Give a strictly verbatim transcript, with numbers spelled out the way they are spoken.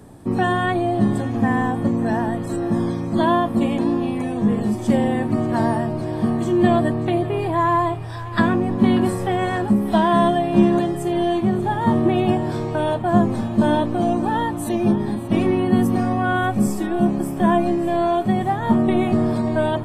Crying don't have a price. Loving you is cherry pie. But you know that, baby, I, I'm your biggest fan. I'll follow you until you love me. Papa, paparazzi. Baby, there's no other superstar. You know that I'll be